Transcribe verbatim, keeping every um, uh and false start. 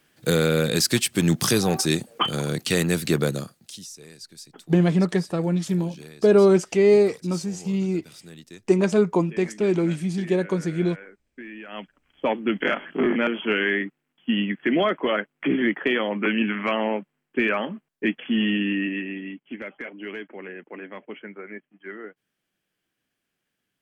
Uh, est-ce que tu peux nous présenter uh, K N F Gabana? Me imagino que está buenísimo, pero es que no sé si tengas el contexto de lo difícil que era conseguirlo. C'est une sorte de personnage qui, c'est moi quoi, que j'ai créé en deux mille vingt et un et qui qui va perdurer pour les pour les vingt prochaines années si Dieu veut.